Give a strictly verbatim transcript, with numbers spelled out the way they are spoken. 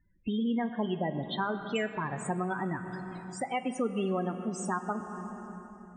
Pili ng kalidad na childcare para sa mga anak. Sa episode ngayon ng Usapang